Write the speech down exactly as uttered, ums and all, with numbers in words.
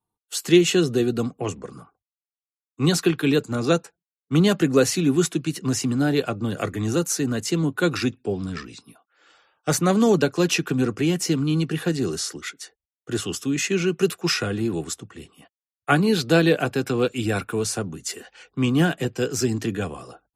Встреча с Дэвидом Осборном. Несколько лет назад меня пригласили выступить на семинаре одной организации на тему «Как жить полной жизнью». Основного докладчика мероприятия мне не приходилось слышать. Присутствующие же предвкушали его выступление. Они ждали от этого яркого события. Меня это заинтриговало.